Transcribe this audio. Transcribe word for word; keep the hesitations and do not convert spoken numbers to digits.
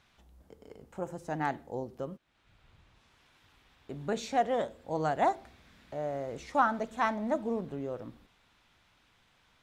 profesyonel oldum. Başarı olarak şu anda kendimle gurur duyuyorum.